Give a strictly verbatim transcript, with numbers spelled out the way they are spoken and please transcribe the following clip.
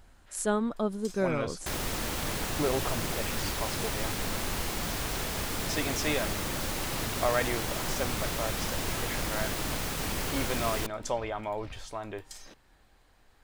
Some of the girls. Little complications as possible here. So you can see um, already we've got a seven point five percent attrition rate, even though, you know, it's only ammo we just landed.